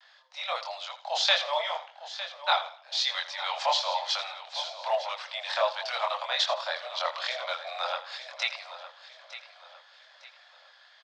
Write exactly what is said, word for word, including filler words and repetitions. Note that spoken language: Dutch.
Deloitte-onderzoek kost zes miljoen. Nou, Siebert die wil vast wel zijn per ongeluk verdiende geld weer terug aan de gemeenschap geven. Dan zou ik beginnen met een, uh, een tik.